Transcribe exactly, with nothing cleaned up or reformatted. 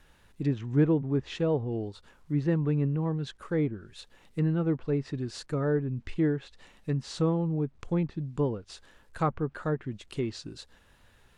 It is riddled with shell holes, resembling enormous craters. In another place it is scarred and pierced, and sown with pointed bullets, copper cartridge cases.